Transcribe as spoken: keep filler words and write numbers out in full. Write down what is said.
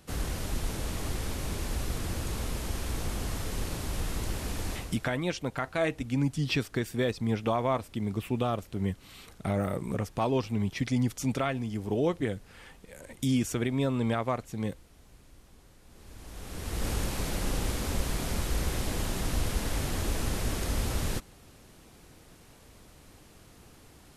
И, конечно, какая-то генетическая связь между аварскими государствами, расположенными чуть ли не в Центральной Европе, и современными аварцами